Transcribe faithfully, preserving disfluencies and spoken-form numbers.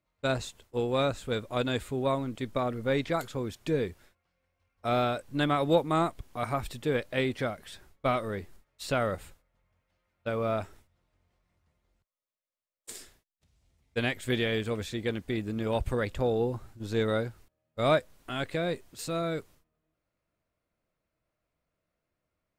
best or worst with. I know full well I'm going to do bad with Ajax, I always do. Uh, no matter what map, I have to do it. Ajax, Battery, Seraph. So, uh, the next video is obviously going to be the new Operator Zero. Right, okay, so